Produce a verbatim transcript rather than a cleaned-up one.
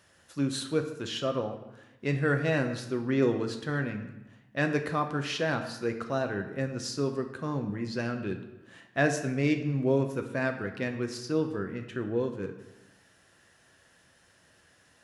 Flew swift the shuttle, in her hands the reel was turning, and the copper shafts they clattered, and the silver comb resounded, as the maiden wove the fabric, and with silver interwove it.